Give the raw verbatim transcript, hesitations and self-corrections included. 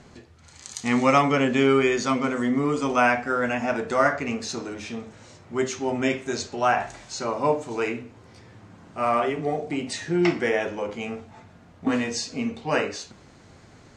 And what I'm going to do is I'm going to remove the lacquer, and I have a darkening solution which will make this black. So hopefully uh, it won't be too bad looking when it's in place.